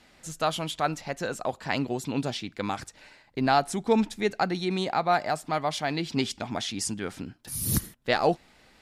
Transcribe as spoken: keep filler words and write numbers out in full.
Als es da schon stand, hätte es auch keinen großen Unterschied gemacht. In naher Zukunft wird Adeyemi aber erstmal wahrscheinlich nicht nochmal schießen dürfen. Wer auch